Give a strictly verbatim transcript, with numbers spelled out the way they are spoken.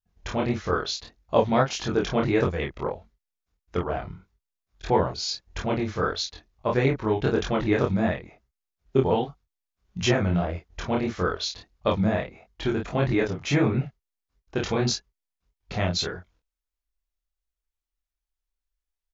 twenty-first of March to the twentieth of April. The Ram. Taurus, twenty-first of April to the twentieth of May. The Bull. Gemini, twenty-first of May to the twentieth of June. The Twins. Cancer.